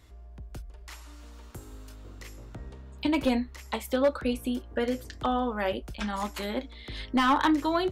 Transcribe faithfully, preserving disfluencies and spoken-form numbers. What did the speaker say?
And again, I still look crazy, but it's all right and all good. Now I'm going